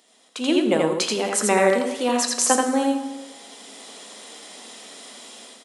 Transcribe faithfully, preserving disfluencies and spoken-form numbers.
Do you know T X Meredith? He asked suddenly.